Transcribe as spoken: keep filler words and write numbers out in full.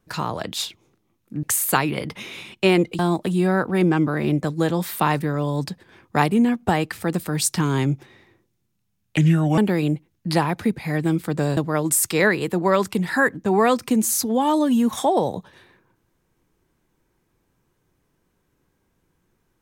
college. Excited. And well, you're remembering the little five-year-old riding their bike for the first time. And you're wondering, did I prepare them for the, the world's scary? The world can hurt. The world can swallow you whole.